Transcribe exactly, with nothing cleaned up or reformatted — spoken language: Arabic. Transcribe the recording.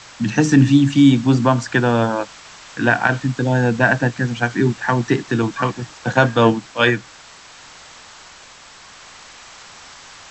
بتحس ان في في جوز بامس كده. لا عارف انت، لا ده قتل كذا مش عارف ايه، وبتحاول تقتل وبتحاول تستخبى وبتفايض.